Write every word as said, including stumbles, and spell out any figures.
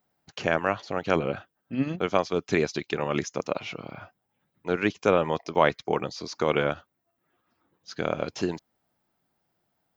camera som de kallar det. Mm. Det fanns väl tre stycken de har listat där. Så när du riktar den mot whiteboarden så ska det ska team